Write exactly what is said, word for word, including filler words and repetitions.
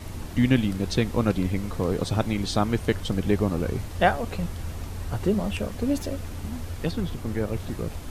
dynelignende ting under din hængekøje, og så har den egentlig samme effekt som et lægunderlag. Ja, okay. Og det er meget sjovt. Det vidste jeg ikke. Jeg synes, det fungerer rigtig godt.